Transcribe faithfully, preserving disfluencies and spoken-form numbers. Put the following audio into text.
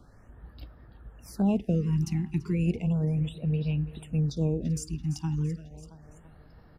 Fred Bohlander agreed and arranged a meeting between Joe and Steven Tyler.